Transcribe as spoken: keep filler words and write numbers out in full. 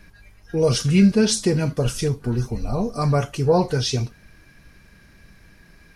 Les llindes tenen perfil poligonal amb arquivoltes i amb